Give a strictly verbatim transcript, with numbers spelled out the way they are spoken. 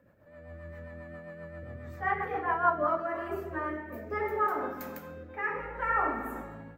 Šta ti je baba Bobo nisma? Ten pounds. Kakav pounds?